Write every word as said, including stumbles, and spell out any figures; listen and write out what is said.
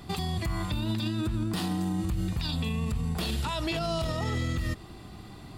I'm yours.